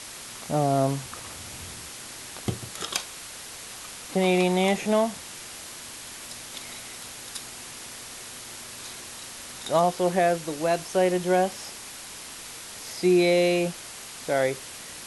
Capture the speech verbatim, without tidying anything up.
Um, Canadian National also has the website address. C A, sorry,